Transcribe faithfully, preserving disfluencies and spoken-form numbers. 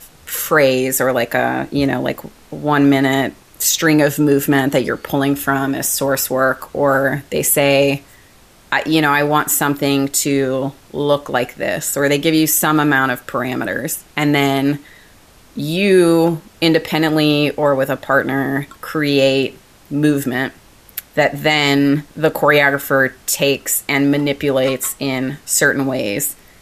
phrase or like a, you know, like one minute string of movement that you're pulling from as source work, or they say, you know, I want something to look like this, or they give you some amount of parameters, and then you independently or with a partner create movement that then the choreographer takes and manipulates in certain ways